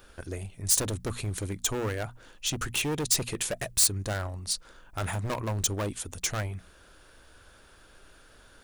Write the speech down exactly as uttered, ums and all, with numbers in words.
Instead of booking for Victoria, she procured a ticket for Epsom Downs, and had not long to wait for the train.